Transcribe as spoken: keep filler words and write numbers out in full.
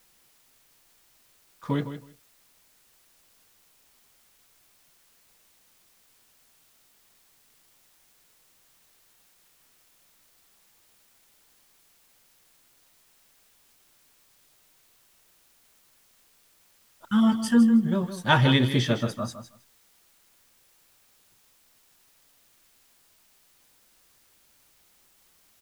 Cool. Atemlos. Ah, Helene Fischer, das war's.